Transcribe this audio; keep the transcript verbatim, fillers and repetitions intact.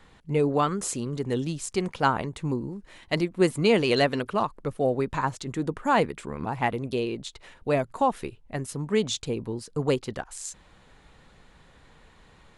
No one seemed in the least inclined to move, and it was nearly eleven o'clock before we passed into the private room I had engaged, where coffee and some bridge tables awaited us.